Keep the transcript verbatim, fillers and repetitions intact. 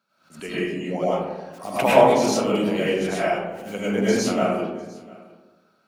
day one. I'm talking to somebody who may have had an innocent amount of